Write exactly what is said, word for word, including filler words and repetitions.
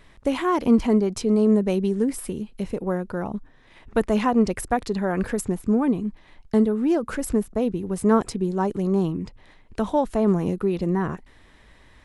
They had intended to name the baby Lucy if it were a girl, but they hadn't expected her on Christmas morning, and a real Christmas baby was not to be lightly named. The whole family agreed in that.